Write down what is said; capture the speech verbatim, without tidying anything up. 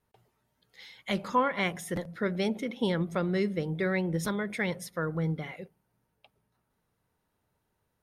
A car accident prevented him from moving during the summer transfer window.